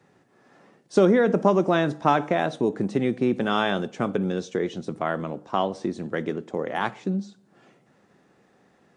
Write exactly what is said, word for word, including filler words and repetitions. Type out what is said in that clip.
So here at the Public Lands Podcast, we'll continue to keep an eye on the Trump administration's environmental policies and regulatory actions.